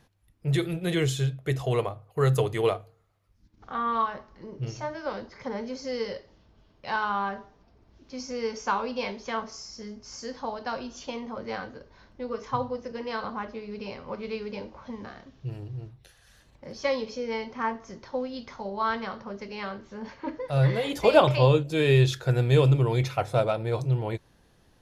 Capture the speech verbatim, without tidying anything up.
你就那就是被偷了嘛，或者走丢了。哦，嗯，嗯，像这种可能就是呃，就是少一点，像十十头到一千头这样子。如果超过这个量的话，就有点，我觉得有点困难。嗯嗯。呃像有些人他只偷一头啊、两头这个样子，呃，那一头两头，对，可能没有那么容易查出来吧，没有那么容易。